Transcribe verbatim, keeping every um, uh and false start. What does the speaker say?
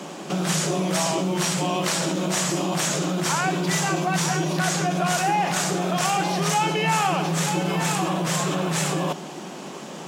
هر کی نفسم شب بذاره تا آشورا میاد.